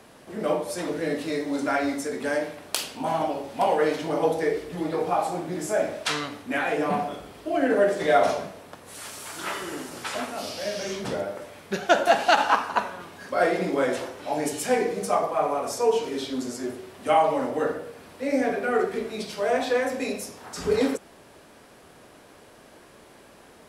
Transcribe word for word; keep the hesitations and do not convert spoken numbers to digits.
you know, single parent kid who is naive to the game. Mama, mama raised you in hopes that you and your pops wouldn't be the same. Mm. Now, hey, y'all, who here to hurt this nigga out? Some kind of fan baby you got. But anyway, on his tape, he talked about a lot of social issues as if y'all weren't at work. Then he had the nerve to pick these trash-ass beats to put emphasis